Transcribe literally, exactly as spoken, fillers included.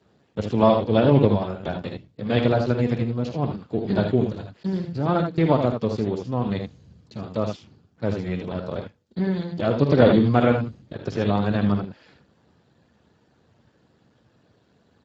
jos tulla, tulee ulkomaalainen bändi, ja meikäläisillä niitäkin myös on, ku, mitä kuuntelen. Mm. Se on aika kiva katsoa sivusta, no niin, se on taas Helsingiin tulee toi. Mm. Ja totta kai ymmärrän, että siellä on enemmän